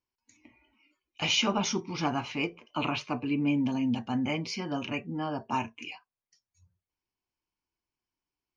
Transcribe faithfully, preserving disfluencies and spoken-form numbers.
Això va suposar de fet el restabliment de la independència del regne de Pàrtia.